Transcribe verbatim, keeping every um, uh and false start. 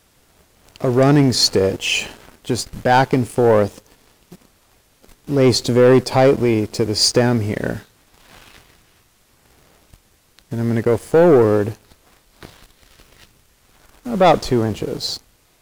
a running stitch, just back and forth, laced very tightly to the stem here. And I'm going to go forward about two inches.